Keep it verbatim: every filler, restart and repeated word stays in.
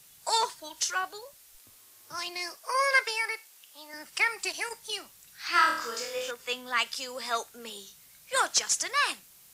awful trouble. I know all about it, and I've come to help you. How could a little thing like you help me? You're just an ant.